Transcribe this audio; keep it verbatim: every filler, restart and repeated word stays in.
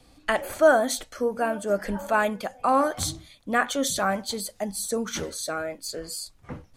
At first, programs were confined to arts, natural sciences, and social sciences.